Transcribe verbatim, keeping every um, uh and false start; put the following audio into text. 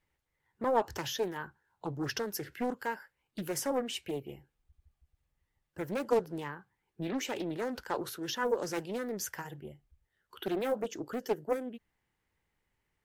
Mała ptaszyna o błyszczących piórkach i wesołym śpiewie. Pewnego dnia Milusia i Milątka usłyszały o zaginionym skarbie, który miał być ukryty w głębi